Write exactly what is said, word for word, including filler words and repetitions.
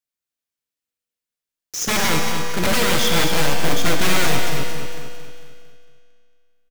Салют, когда ваш чемпионат?